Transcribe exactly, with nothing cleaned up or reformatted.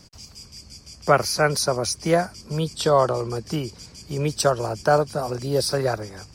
Per Sant Sebastià, mitja hora al matí i mitja hora a la tarda el dia s'allarga.